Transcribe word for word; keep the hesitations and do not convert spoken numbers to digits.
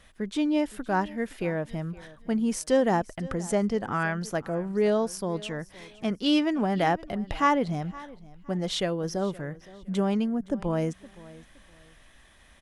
Virginia forgot her fear of him when he stood up and presented arms like a real soldier, and even went up and patted him when the show was over, joining with the boys.